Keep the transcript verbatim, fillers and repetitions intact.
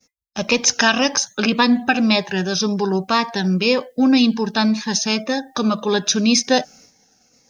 Aquests càrrecs li van permetre desenvolupar també una important faceta com a col·leccionista.